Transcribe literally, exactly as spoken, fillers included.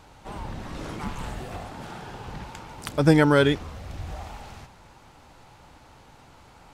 I think I'm ready.